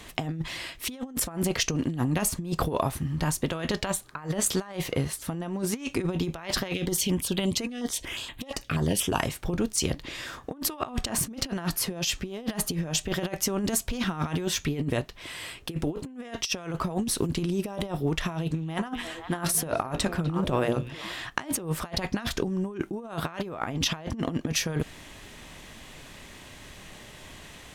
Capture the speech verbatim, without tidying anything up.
M vierundzwanzig Stunden lang das Mikro offen. Das bedeutet, dass alles live ist. Von der Musik über die Beiträge bis hin zu den Jingles wird alles live produziert. Und so auch das Mitternachtshörspiel, das die Hörspielredaktion des P H-Radios spielen wird. Geboten wird Sherlock Holmes und die Liga der rothaarigen Männer nach Sir Arthur Conan Doyle. Also Freitagnacht um null Uhr Radio einschalten und mit Sherlock